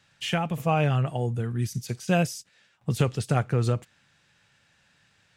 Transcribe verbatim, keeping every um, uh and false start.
Shopify on all of their recent success. Let's hope the stock goes up.